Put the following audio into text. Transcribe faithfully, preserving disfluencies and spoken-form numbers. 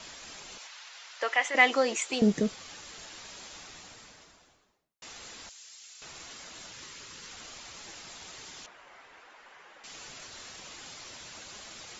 Toca hacer algo distinto.